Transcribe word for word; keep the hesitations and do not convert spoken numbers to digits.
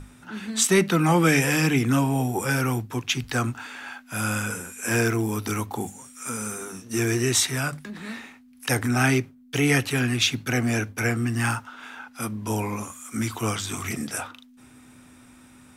Mm-hmm. Z tejto novej éry, novou érou počítam éru od roku deväťdesiat, mm-hmm. tak najpriateľnejší premiér pre mňa bol Mikuláš Dzurinda.